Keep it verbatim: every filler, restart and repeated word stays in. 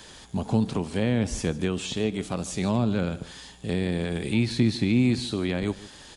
uma controvérsia, Deus chega e fala assim, olha, é, isso, isso, isso, e aí o